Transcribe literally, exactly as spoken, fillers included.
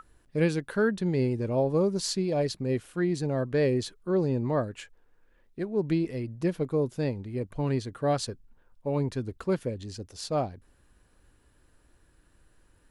It has occurred to me that although the sea ice may freeze in our bays early in March, it will be a difficult thing to get ponies across it, owing to the cliff edges at the side.